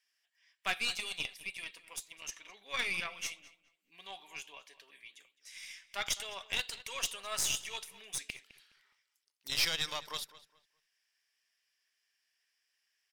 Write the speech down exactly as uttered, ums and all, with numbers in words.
По видео нет. Видео это просто немножко другое. Я очень многого жду от этого видео. Так что это то, что нас ждет в музыке. Еще один вопрос.